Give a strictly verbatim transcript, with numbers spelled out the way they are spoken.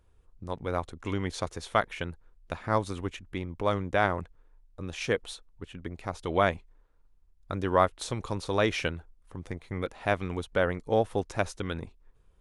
Not without a gloomy satisfaction, the houses which had been blown down, and the ships which had been cast away, and derived some consolation from thinking that heaven was bearing awful testimony